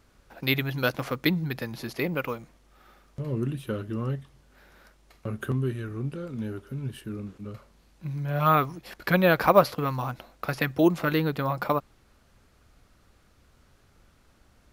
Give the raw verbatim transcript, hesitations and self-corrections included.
Nee, die müssen wir erst noch verbinden mit dem System da drüben. Oh, will ich ja, geh mal weg. Dann können wir hier runter? Ne, wir können nicht hier runter. Ja, wir können ja Covers drüber machen. Du kannst den Boden verlegen und dir machen Cover.